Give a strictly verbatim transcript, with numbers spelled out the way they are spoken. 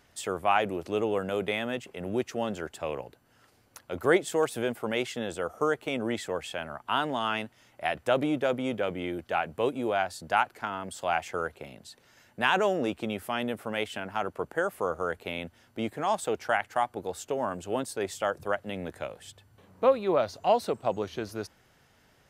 survived with little or no damage and which ones are totaled. A great source of information is our Hurricane Resource Center online at w w w dot boat u s dot com slash hurricanes. Not only can you find information on how to prepare for a hurricane, but you can also track tropical storms once they start threatening the coast. Boat U S also publishes this